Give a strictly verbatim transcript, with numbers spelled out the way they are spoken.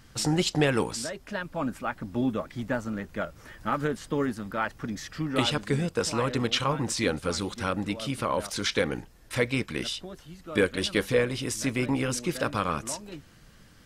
nicht mehr los. Ich habe gehört, dass Leute mit Schraubenziehern versucht haben, die Kiefer aufzustemmen. Vergeblich. Wirklich gefährlich ist sie wegen ihres Giftapparats.